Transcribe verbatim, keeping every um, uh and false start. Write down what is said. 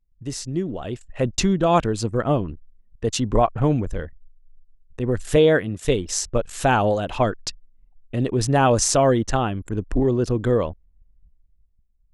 This new wife had two daughters of her own that she brought home with her. They were fair in face, but foul at heart, and it was now a sorry time for the poor little girl.